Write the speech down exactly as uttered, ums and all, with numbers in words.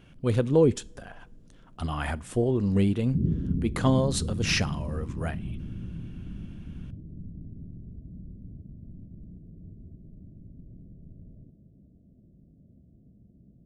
We had loitered there, and I had fallen reading because of a shower of rain.